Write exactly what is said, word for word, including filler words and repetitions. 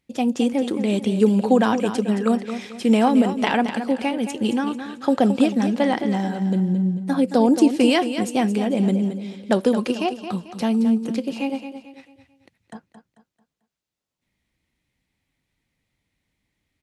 Trang trí theo chủ đề thì dùng khu đó để chụp hình luôn. Chứ nếu mà mình tạo ra một cái khu khác thì chị nghĩ nó không cần thiết lắm, với lại là mình mình nó hơi tốn chi phí á. Mình sẽ dành cái đó để mình đầu tư một cái khác, ừ, cho tổ chức cái khác ấy. Đó, đó.